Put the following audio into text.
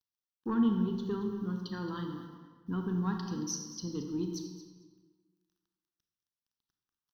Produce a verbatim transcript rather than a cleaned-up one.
Born in Reedsville, North Carolina, Melvin Watkins attended Reeds